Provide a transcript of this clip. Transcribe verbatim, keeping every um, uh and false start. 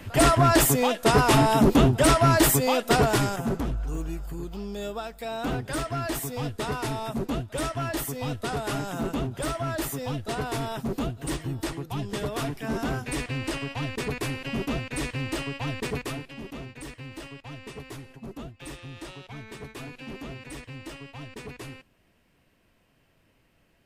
ela vai sentar, ela vai sentar no bico do meu bacana, ela vai sentar, ela vai sentar, ela vai sentar no bico do meu bacana.